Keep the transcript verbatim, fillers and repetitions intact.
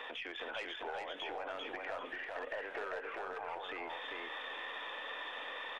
And she was in high school, and she went on to become an editor at Foreign Policy.